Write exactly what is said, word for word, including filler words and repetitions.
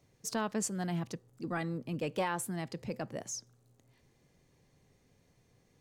office, and then I have to run and get gas, and then I have to pick up this.